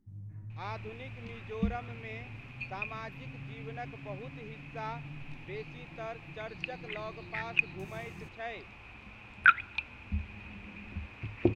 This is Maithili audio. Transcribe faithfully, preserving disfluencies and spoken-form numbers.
आधुनिक मिजोरम मे सामाजिक जीवनक बहुत हिस्सा बेसीतर चर्चक लगपास घुमैत छै।